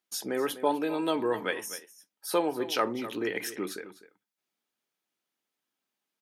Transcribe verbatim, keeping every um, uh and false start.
may respond in a number of ways, some of which are mutually exclusive.